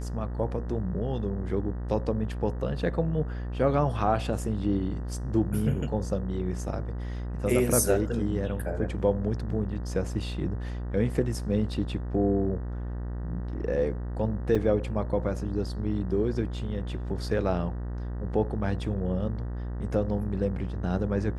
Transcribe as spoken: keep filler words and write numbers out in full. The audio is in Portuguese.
uma Copa do Mundo, um jogo totalmente importante, é como jogar um racha assim de domingo com os amigos, sabe? Então dá pra ver que Exatamente, era um cara. futebol muito bonito de ser assistido. Eu, infelizmente, tipo, é, quando teve a última Copa, essa de dois mil e dois, eu tinha, tipo, sei lá, um pouco mais de um ano, então não me lembro de nada, mas eu